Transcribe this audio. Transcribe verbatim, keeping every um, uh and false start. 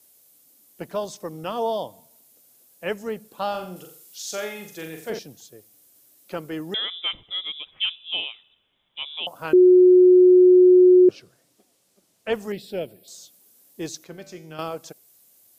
Because from now on, every pound saved in efficiency can be re- Every service is committing now to